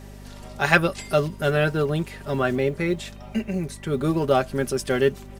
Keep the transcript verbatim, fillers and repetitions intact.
I have a, a, another link on my main page. It's to a Google Documents I started